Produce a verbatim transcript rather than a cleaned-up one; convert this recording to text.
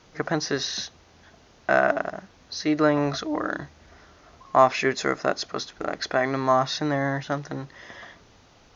Capensis uh, seedlings or offshoots, or if that's supposed to be like sphagnum moss in there or something.